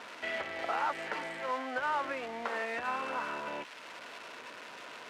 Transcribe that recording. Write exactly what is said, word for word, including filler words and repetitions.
Lásku som na vine ja.